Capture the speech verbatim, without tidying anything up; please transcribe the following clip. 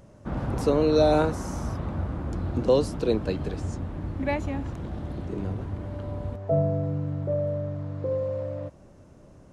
Son las dos treinta y tres. Gracias. De nada.